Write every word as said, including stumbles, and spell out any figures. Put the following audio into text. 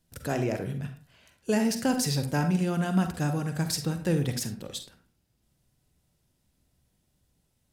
Matkailijaryhmä. Lähes kaksisataa miljoonaa matkaa vuonna kaksituhattayhdeksäntoista.